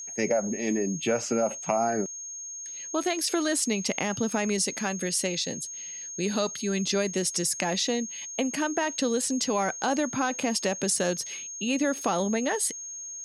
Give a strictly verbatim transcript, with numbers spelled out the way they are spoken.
I think I'm in in just enough time. Well, thanks for listening to Amplify Music Conversations. We hope you enjoyed this discussion and come back to listen to our other podcast episodes, either following us